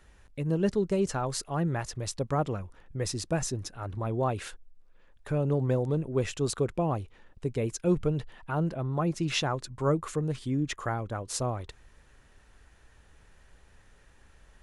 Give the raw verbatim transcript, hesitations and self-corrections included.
In the little gatehouse I met Mister Bradlow, Missus Besant, and my wife. Colonel Milman wished us goodbye, the gate opened, and a mighty shout broke from the huge crowd outside.